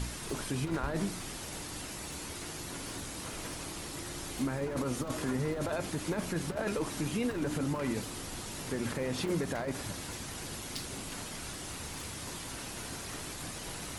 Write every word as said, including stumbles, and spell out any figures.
اكسجين عادي. ما هي بالظبط دي هي بقى بتتنفس بقى الاكسجين اللي في الميه بالخياشيم بتاعتها.